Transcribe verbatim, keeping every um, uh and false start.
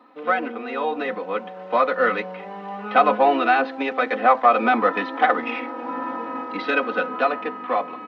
A friend from the old neighborhood, Father Ehrlich, telephoned and asked me if I could help out a member of his parish. He said it was a delicate problem.